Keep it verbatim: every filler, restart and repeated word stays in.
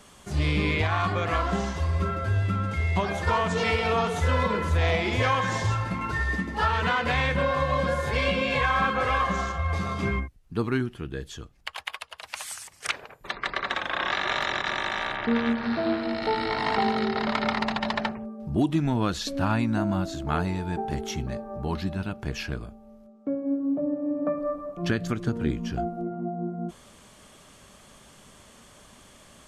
Diabros, odskočilo sunce još, pa na nebu sija broš. Dobro jutro, deco. Budimo vas tajnama Zmajeve pećine, Božidara Peševa. Četvrta priča.